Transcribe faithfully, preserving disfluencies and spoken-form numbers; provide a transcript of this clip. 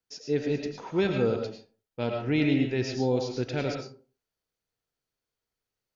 if it quivered, but really this was the telescope.